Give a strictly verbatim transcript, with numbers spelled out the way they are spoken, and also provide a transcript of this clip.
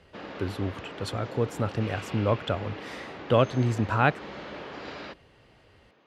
besucht. Das war kurz nach dem ersten Lockdown. Dort in diesem Park